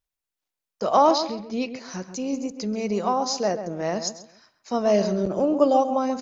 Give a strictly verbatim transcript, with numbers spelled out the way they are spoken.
De ôfslútdyk hat tiisdeitemiddei ôfsletten west fanwegen in ûngelok mei in